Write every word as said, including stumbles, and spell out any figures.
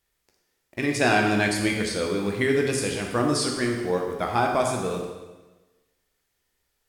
Anytime in the next week or so, we will hear the decision from the Supreme Court with the high possibility